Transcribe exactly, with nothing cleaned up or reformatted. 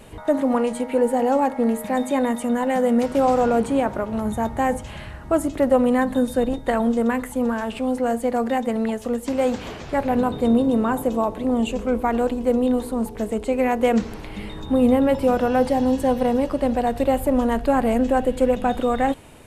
Pentru municipiul Zalău, Administrația Națională de Meteorologie a prognozat azi o zi predominant însorită, unde maxima a ajuns la zero grade în miezul zilei, iar la noapte minima se va opri în jurul valorii de minus unsprezece grade. Mâine, meteorologii anunță vreme cu temperaturi asemănătoare în toate cele patru orașe.